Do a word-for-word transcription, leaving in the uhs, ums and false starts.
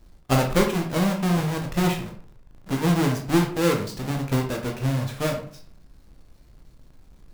On approaching any human habitation, the Indians blew horns to indicate that they came as friends.